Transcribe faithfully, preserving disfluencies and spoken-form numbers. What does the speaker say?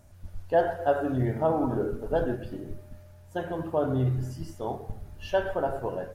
quatre avenue Raoul Vadepied, cinquante-trois mille six cents Châtres-la-Forêt